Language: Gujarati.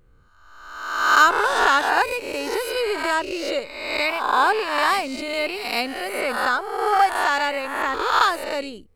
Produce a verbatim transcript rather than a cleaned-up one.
આપણો શાશ્વત એક તેજસ્વી વિદ્યાર્થી છે. તેણે all India engineering entrance exam ખૂબ જ સારા રેન્ક સાથે પાસ કરી.